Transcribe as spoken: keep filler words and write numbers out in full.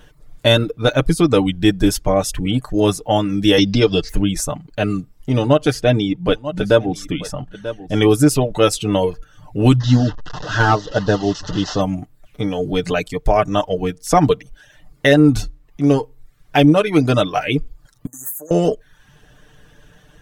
And the episode that we did this past week was on the idea of the threesome. And, you know, not just any, but not the devil's any, threesome. The devil's and it was this whole question of, would you have a devil's threesome, you know, with like your partner or with somebody? And, you know, I'm not even going to lie. Before